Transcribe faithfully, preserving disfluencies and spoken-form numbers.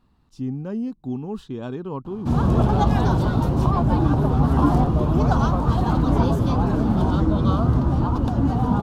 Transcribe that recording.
চেন্নাইয়ে কোনো শেয়ারের অটোই